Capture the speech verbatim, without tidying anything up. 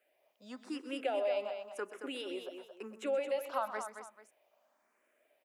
You keep me going, so please enjoy this conversation.